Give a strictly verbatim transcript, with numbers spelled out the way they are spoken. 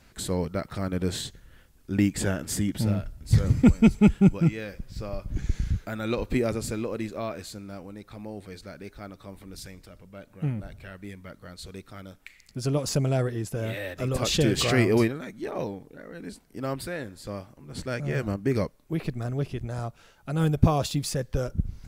So that kind of just leaks out and seeps mm. out at certain points. But yeah, so, and a lot of people, as I said, a lot of these artists and that, when they come over, it's like they kind of come from the same type of background, mm. like Caribbean background. So they kind of... There's a lot of similarities there. Yeah, they a lot touch of it straight away. They're like, yo, you know what I'm saying? So I'm just like, uh, yeah, man, big up. Wicked, man, wicked. Now, I know in the past you've said that